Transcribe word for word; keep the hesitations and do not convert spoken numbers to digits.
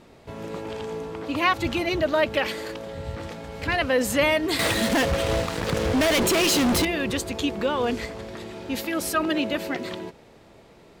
You have to get into like a kind of a Zen meditation too, just to keep going. You feel so many different